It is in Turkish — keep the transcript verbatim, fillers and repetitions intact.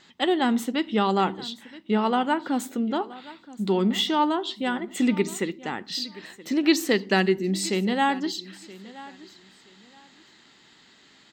En önemli sebep yağlardır. Yağlardan kastım da doymuş yağlar, yani trigliseritlerdir. Trigliseritler dediğimiz şey nelerdir?